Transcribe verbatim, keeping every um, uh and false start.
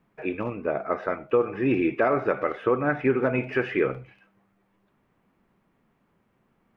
inunda els entorns digitals de persones i organitzacions.